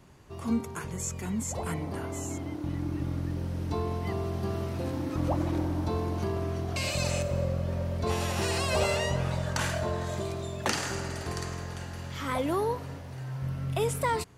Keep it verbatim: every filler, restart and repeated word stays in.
kommt alles ganz anders. Hallo? Ist das